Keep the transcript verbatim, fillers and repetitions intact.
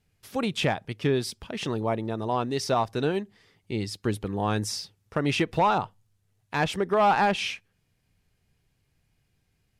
footy chat, because patiently waiting down the line this afternoon is Brisbane Lions premiership player Ash McGrath. Ash,